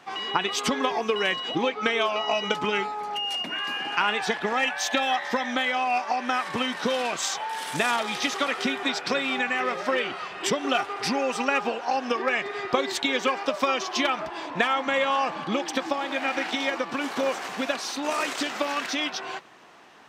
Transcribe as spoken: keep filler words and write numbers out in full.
And it's Tumlot on the red, Loic Meillard on the blue. And it's a great start from Meillard on that blue course. Now he's just got to keep this clean and error-free. Tumlot draws level on the red. Both skiers off the first jump. Now Meillard looks to find another gear. The blue course with a slight advantage.